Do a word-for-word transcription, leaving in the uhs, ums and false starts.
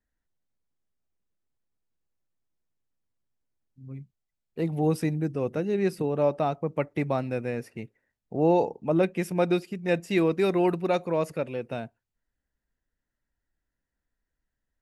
वही। एक वो सीन भी तो होता है जब ये सो रहा होता, आंख में पट्टी बांध देते हैं इसकी। वो मतलब किस्मत उसकी इतनी अच्छी होती है और रोड पूरा क्रॉस कर लेता है।